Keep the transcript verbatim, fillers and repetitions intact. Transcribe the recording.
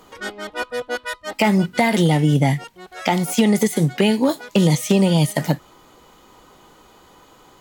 Cantar la vida. Canciones de Sempegua en la Ciénega de Zapata.